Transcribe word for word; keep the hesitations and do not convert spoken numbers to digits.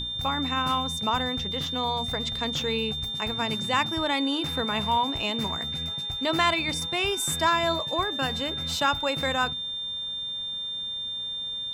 Farmhouse, modern, traditional, French country. I can find exactly what I need for my home and more. No matter your space, style, or budget, shop Wayfair dot com.